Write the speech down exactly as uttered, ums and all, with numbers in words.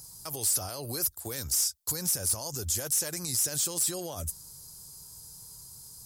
Travel style with Quince. Quince has all the jet-setting essentials you'll want.